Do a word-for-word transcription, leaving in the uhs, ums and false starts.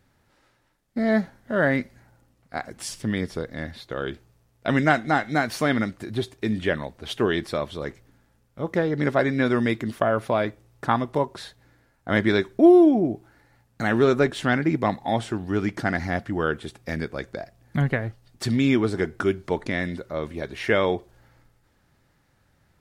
Yeah, all right. Uh, it's, to me, it's a eh, story. I mean, not not not slamming them. Just in general, the story itself is like, okay. I mean, if I didn't know they were making Firefly comic books, I might be like, ooh. And I really like Serenity, but I'm also really kind of happy where it just ended like that. Okay. To me, it was like a good bookend of you had the show.